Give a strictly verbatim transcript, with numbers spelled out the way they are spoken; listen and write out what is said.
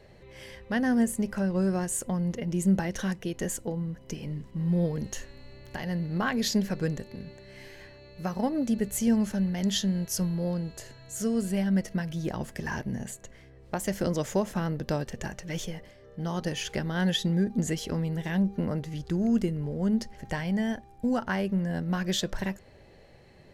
Mein Name ist Nicole Rövers und in diesem Beitrag geht es um den Mond, deinen magischen Verbündeten. Warum die Beziehung von Menschen zum Mond so sehr mit Magie aufgeladen ist, was er für unsere Vorfahren bedeutet hat, welche nordisch-germanischen Mythen sich um ihn ranken und wie du den Mond für deine ureigene magische Praxis